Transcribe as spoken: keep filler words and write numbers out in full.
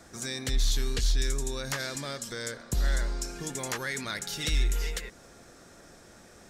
In this shoe shit, who'll have my back? Who gon' raise my kids?